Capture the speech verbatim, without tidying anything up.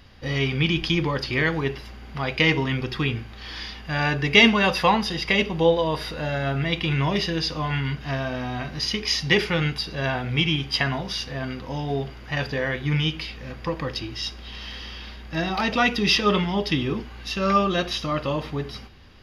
a MIDI keyboard here with my cable in between. Uh, the Game Boy Advance is capable of uh, making noises on uh, six different uh, MIDI channels, and all have their unique uh, properties. Uh, I'd like to show them all to you, so let's start off with